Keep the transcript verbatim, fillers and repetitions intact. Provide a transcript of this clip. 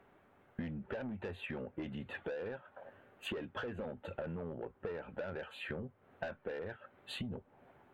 Une permutation est dite paire si elle présente un nombre pair d'inversion, impair sinon.